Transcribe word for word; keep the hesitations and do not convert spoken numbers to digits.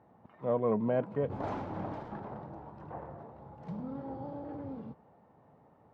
Got a little med kit.